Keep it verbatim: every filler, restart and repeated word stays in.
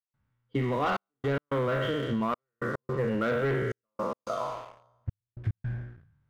He lost the general election to moderate Republican Leverett Salazar.